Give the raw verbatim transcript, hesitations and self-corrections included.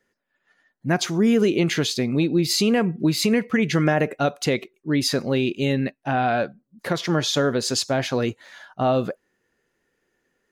And that's really interesting. We we've seen a we've seen a pretty dramatic uptick recently in uh, customer service, especially of